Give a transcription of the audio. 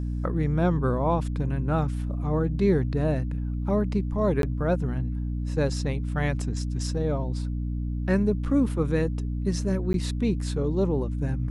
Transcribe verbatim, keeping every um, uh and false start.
but remember often enough our dear dead, our departed brethren, says Saint Francis de Sales, and the proof of it is that we speak so little of them.